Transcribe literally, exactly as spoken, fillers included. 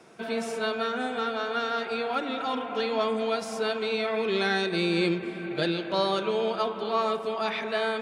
في السماء والأرض وهو السميع العليم بل قالوا أضغاث أحلام